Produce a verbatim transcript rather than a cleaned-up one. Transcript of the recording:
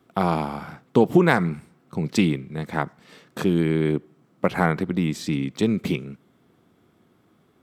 ตัวผู้นำของจีนนะครับคือประธานาธิบดีสีจิ้นผิง